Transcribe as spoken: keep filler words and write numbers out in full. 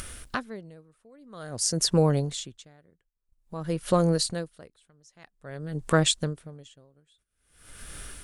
I've ridden over forty miles since morning, she chattered, while he flung the snowflakes from his hat brim and brushed them from his shoulders.